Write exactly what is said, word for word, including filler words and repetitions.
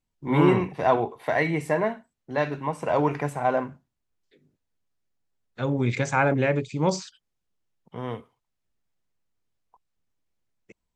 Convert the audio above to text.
مين امم في أو في أي سنة لعبت مصر أول كأس عالم؟ اول كاس عالم لعبت في مصر. مم.